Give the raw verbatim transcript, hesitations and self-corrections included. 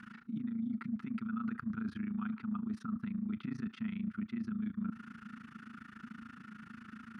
you know, you can think of another composer who might come up with something which is a change, which is a movement.